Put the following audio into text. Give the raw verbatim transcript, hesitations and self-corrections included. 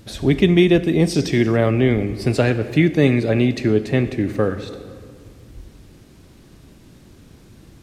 So we can meet at the Institute around noon, since I have a few things I need to attend to first.